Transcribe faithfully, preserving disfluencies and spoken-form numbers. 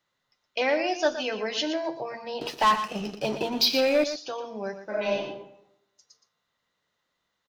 Areas of the original ornate facade and interior stonework remain.